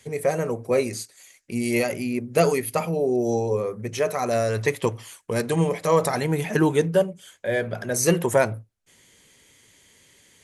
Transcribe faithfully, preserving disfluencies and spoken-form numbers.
تاني فعلا وكويس، ي- يبداوا يفتحوا بيدجات على تيك توك ويقدموا محتوى تعليمي حلو جدا. آه، نزلته فعلا.